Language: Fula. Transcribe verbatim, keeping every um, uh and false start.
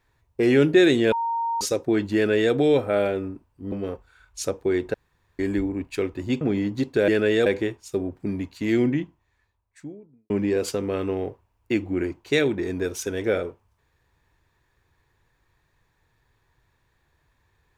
e yontere nya sapo jena yabo ha ma sapo eta liwru colte hikmo yejita jena yake sabu pundi kewndi cuudi asamano e gure kewde e nder Senegal